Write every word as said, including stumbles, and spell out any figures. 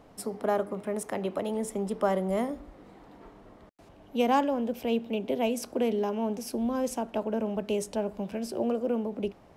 சூப்பராக இருக்கும் ஃப்ரெண்ட்ஸ். கண்டிப்பாக நீங்களும் செஞ்சு பாருங்கள். இறாலை வந்து ஃப்ரை பண்ணிவிட்டு ரைஸ் கூட இல்லாமல் வந்து சும்மாவே சாப்பிட்டா கூட ரொம்ப டேஸ்ட்டாக இருக்கும் ஃப்ரெண்ட்ஸ். உங்களுக்கு ரொம்ப பிடிக்கும்.